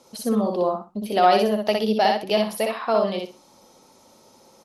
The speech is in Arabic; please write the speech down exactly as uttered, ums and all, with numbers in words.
نفس الموضوع، أنتِ لو عايزة تتجهي بقى اتجاه صحة ون